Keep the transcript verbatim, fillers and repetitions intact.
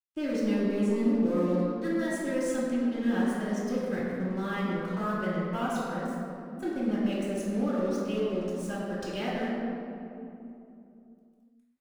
There is no reason in the world, unless there is something in us that is different from lime and carbon and phosphorus, something that makes us mortals able to suffer together.